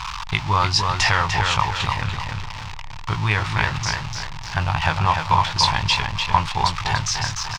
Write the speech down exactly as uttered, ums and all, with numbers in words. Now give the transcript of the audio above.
It was a terrible shock to him. But we are friends, and I have not got his friendship on false pretenses.